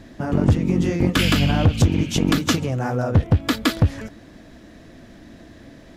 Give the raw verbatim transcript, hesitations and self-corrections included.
I love chicken, chicken, chicken. I love chickity, chickity, chicken. I love it.